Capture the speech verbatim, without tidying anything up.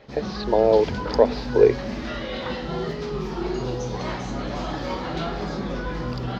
Hess smiled crossly.